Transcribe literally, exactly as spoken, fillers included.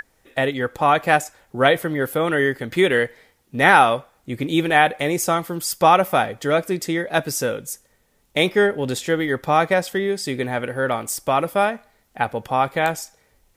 edit your podcast right from your phone or your computer. Now, you can even add any song from Spotify directly to your episodes. Anchor will distribute your podcast for you so you can have it heard on Spotify, Apple Podcasts,